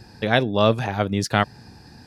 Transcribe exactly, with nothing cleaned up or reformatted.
Like, I love having these conversations